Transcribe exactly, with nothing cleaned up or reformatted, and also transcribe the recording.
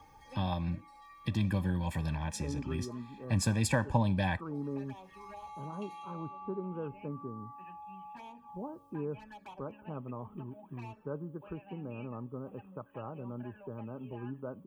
um, it didn't go very well for the Nazis, at least. And, and, and so they start pulling back. Screaming. And I, I was sitting there thinking, what if Brett Kavanaugh, who, who says he's a Christian man, and I'm going to accept that and understand that and believe that